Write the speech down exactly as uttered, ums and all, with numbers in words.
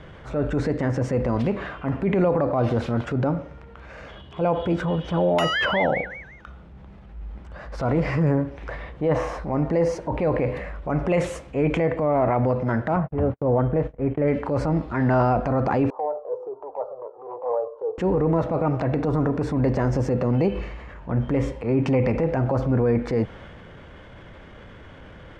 So చూసే chances అయితే ఉంది. అండ్ పీటీలో కూడా కాల్ చేస్తున్నాడు, చూద్దాం. Hello పీచో sorry yes one plus okay okay one plus eight light కూడా రాబోతుందంట. So one plus eight light కోసం అండ్ తర్వాత ఐఫోన్ ఎస్ఈ టూ కోసం మీరు రూమర్స్ ప్రకారం థర్టీ థౌసండ్ రూపీస్ ఉండే ఛాన్సెస్ అయితే ఉంది. వన్ ప్లస్ ఎయిట్ లైట్ అయితే దానికోసం మీరు వెయిట్ చేయొచ్చు.